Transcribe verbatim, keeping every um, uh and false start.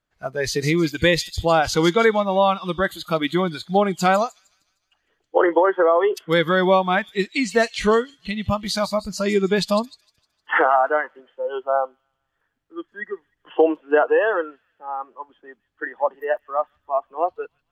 Uh, they said he was the best player. So we've got him on the line on the Breakfast Club. He joins us. Good morning, Taylor. Morning, boys. How are we? We're very well, mate. Is, is that true? Can you pump yourself up and say you're the best on? Uh, I don't think so. There's, um, there's a few good performances out there, and um, obviously a pretty hot hit out for us last night, but